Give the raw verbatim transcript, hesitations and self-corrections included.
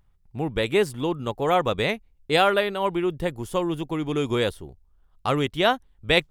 মোৰ বেগে'জ লোড নকৰাৰ বাবে এয়াৰলাইনৰ বিৰুদ্ধে গোচৰ ৰুজু কৰিবলৈ গৈ আছোঁ আৰু এতিয়া বেগটো